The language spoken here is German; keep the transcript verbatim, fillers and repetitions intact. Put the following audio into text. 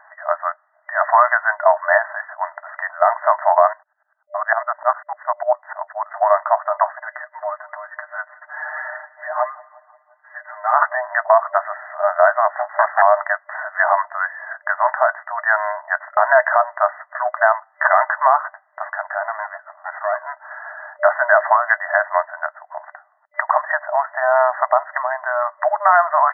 Also die Erfolge sind auch mäßig und es geht langsam voran. Aber wir haben das Nachtflugverbot, obwohl das Roland Koch dann doch wieder kippen wollte, durchgesetzt. Wir haben sie zum Nachdenken gebracht, dass es äh, Leiserflugverfahren gibt. Wir haben durch Gesundheitsstudien jetzt anerkannt, dass Fluglärm krank macht. Das kann keiner mehr bestreiten. Das sind Erfolge, die helfen uns in der Zukunft. Du kommst jetzt aus der Verbandsgemeinde Bodenheim, so